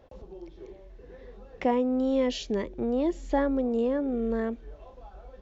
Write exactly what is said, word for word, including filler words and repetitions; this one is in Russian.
конечно несомненно